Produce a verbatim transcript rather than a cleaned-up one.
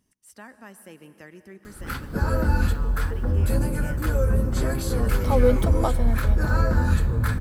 Start by saving thirty-three percent with 다 왼쪽 빠지는 애.